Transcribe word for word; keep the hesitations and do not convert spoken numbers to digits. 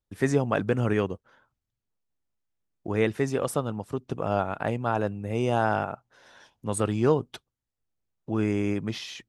الفيزياء هم قلبينها رياضة، وهي الفيزياء اصلا المفروض تبقى قايمة على ان هي نظريات، ومش